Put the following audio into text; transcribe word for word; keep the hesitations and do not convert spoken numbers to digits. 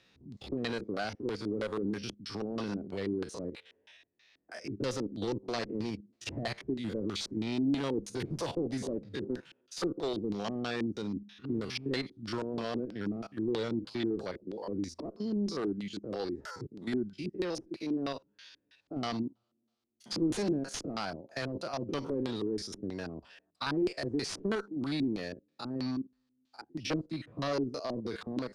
ten minutes afterwards or whatever, and they're just drawn in that way where it's like, it doesn't look like any text that you've ever seen. You know, it's, it's all these like different circles and lines and, you know, shapes drawn on it, and you're not you're really unclear like, well, are these buttons, or do you just have all these weird details sticking out? Um, so it's in that style, and I'll, I'll jump right into the racist thing now. I, as I start reading it, I'm just because of the comic